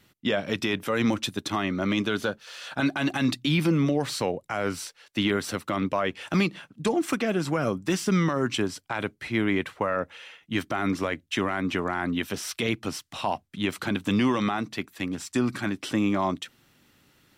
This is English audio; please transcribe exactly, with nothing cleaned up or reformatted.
Yeah, it did very much at the time. I mean, there's a, and, and, and even more so as the years have gone by. I mean, don't forget as well, this emerges at a period where you've bands like Duran Duran, you've escapist pop, you've kind of the new romantic thing is still kind of clinging on to.